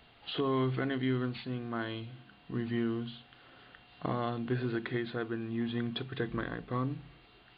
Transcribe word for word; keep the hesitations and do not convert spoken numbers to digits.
So if any of you have been seeing my reviews, uh, this is a case I've been using to protect my iPod.